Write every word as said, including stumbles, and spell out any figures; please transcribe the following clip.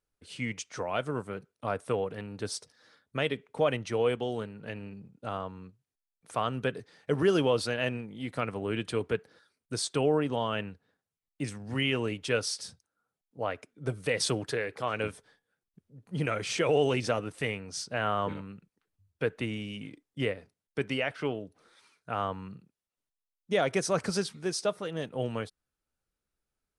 huge driver of it, I thought, and just made it quite enjoyable and and um, fun. But it really was, and you kind of alluded to it, but the storyline is really just like the vessel to kind of, you know, show all these other things. Um, yeah. But the yeah, but the actual, um, yeah, I guess like because there's there's stuff in it almost